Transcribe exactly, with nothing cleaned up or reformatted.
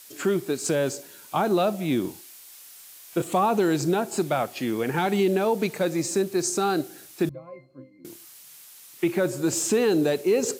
truth that says, I love you. The Father is nuts about you. And how do you know? Because he sent his Son to die for you. Because the sin that is